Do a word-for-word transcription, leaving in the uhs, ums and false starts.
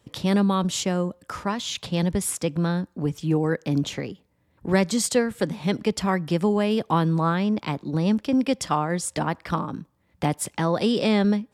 Canna Mom Show, crush cannabis stigma with your entry. Register for the hemp guitar giveaway online at lambkin guitars dot com. That's L A M